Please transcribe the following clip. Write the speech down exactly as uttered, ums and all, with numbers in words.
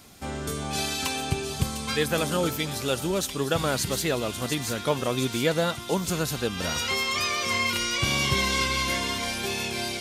Des de les nou i fins les dues, programa especial dels matins de Com Ràdio, diada onze de setembre.